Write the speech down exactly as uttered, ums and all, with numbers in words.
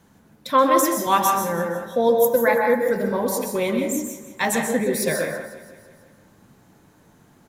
Thomas Wassenaar holds the record for the most wins as a producer.